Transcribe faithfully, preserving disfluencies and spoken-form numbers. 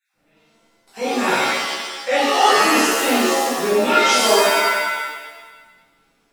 Amen. And all these things will make sure